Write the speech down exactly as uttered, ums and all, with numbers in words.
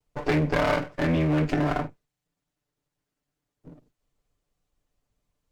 think that anyone can have.